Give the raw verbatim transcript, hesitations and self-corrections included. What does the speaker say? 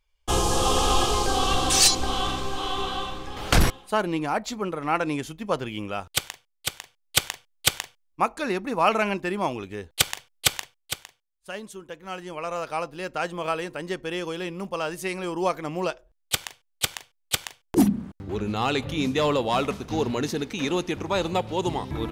Sir, நீங்க ஆட்சி பண்ற நாடை நீங்க சுத்தி பார்த்திருக்கீங்களா? மக்கள் எப்படி வாழ்றாங்கன்னு தெரியுமா உங்களுக்கு? சயின்ஸும் டெக்னாலஜியும் வளராத காலத்திலேயே தாஜ்மஹாலையும் தஞ்சை பெரிய கோயிலையும் இன்னும் பல அதிசயங்களையும் உருவாக்கின மூளை. ஒரு நாளைக்கு இந்தியாவில் வாழ்றதுக்கு ஒரு மனுஷனுக்கு இருபத்தி எட்டு ரூபாய் இருந்தா போதுமா? ஒரு